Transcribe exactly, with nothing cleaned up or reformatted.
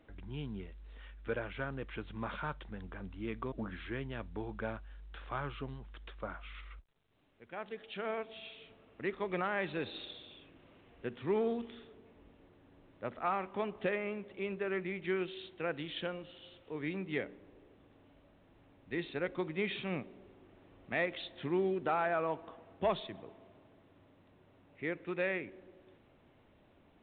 Pragnienie wyrażane przez Mahatmę Gandhiego ujrzenia Boga twarzą w twarz. The Catholic Church recognizes the truth that are contained in the religious traditions of India. This recognition makes true dialogue possible. Here today,